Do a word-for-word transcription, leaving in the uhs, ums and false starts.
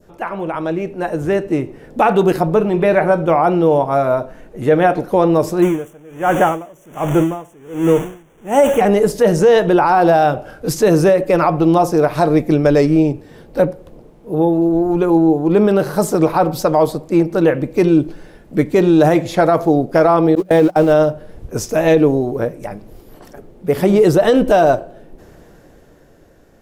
تعمل عملية نقل ذاتي بعده بيخبرني امبارح ردوا عنه جماعة القوى النصرية رجعت على قصة عبد الناصر انه هيك يعني استهزاء بالعالم، استهزاء كان عبد الناصر يحرك الملايين. طيب ولما خسر الحرب سبعة وستين طلع بكل بكل هيك شرف وكرامه وقال انا استقال. يعني بخيي اذا انت